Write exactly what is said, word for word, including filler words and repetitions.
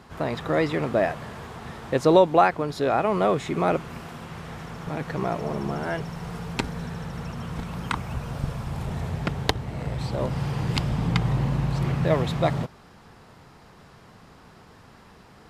Thing's crazier than a bat. It's a little black one, so I don't know. She might have might have come out one of mine. Yeah, so see if they'll respect them.